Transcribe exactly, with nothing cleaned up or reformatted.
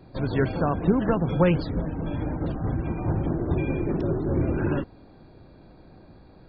This was your stop too, brother? Wait.